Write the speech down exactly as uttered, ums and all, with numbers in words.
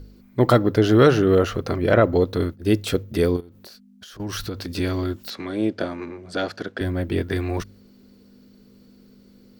Ну, как бы ты живешь, живешь, вот там я работаю, дети что-то делают, Шур что-то делает, мы там завтракаем, обедаем, уж.